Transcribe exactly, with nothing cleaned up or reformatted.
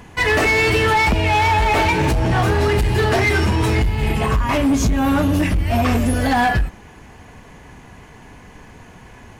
I'm young and love.